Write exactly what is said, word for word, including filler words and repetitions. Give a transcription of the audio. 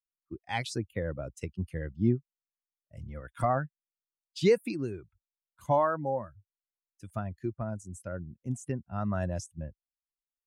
who actually care about taking care of you and your car. Jiffy Lube, car more. To find coupons and start an instant online estimate,